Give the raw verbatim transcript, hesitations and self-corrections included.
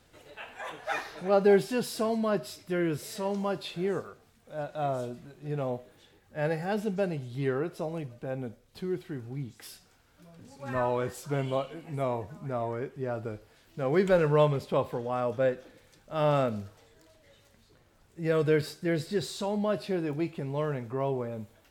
Well, there's just so much, there's so much here, uh, uh, you know, and it hasn't been a year. It's only been a two or three weeks. Wow. No, it's been, no, no, it, yeah, the, no, we've been in Romans twelve for a while, but, um, you know, there's there's just so much here that we can learn and grow in.